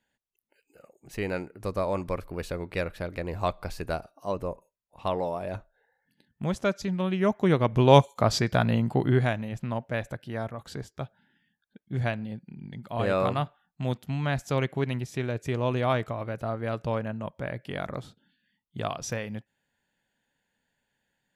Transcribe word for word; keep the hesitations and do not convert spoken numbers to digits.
siinä tota onboard-kuvissa joku kierroksen jälkeen niin hakkasi sitä autohaloa. Ja... Muistan, että siinä oli joku, joka blokkasi sitä niin kuin yhden niistä nopeista kierroksista yhden niin, niin aikana. Mutta mun mielestä se oli kuitenkin silleen, että sillä oli aikaa vetää vielä toinen nopea kierros. Ja se ei nyt